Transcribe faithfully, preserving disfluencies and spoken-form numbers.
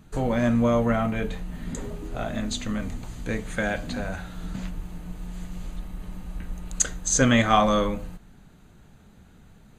Full and well-rounded uh, instrument, big fat uh, semi-hollow